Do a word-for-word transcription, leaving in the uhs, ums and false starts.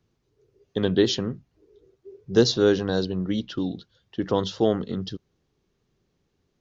In addition, this version has been retooled to transform into